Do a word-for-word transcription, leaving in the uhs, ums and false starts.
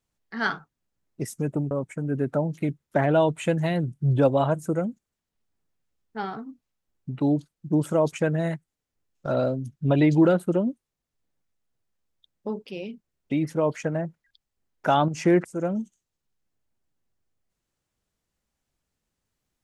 हाँ। इसमें तुम ऑप्शन दे देता हूँ कि पहला ऑप्शन है जवाहर सुरंग। हाँ। दू, दूसरा ऑप्शन है अ, मलीगुड़ा सुरंग। ओके। तीसरा ऑप्शन है कामशेट सुरंग।